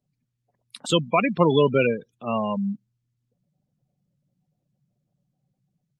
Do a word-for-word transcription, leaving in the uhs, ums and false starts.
So Buddy put a little bit of um